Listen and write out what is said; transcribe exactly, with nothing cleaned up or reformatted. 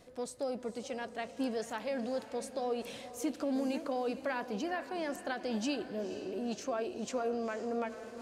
postoj për të qenë atraktive, sa herë duhet postoj, si të komunikoj, pra të gjitha këto janë strategji, i quaj në